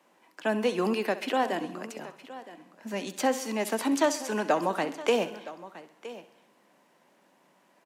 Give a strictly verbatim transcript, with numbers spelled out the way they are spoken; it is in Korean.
그런데 용기가 필요하다는 거죠. 그래서 이 차 수준에서 삼 차 수준으로 넘어갈 때